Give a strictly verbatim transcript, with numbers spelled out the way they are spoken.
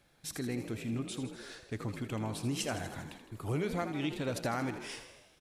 Das gelenkt durch die Nutzung der Computermaus nicht anerkannt. Begründet haben die Richter das damit,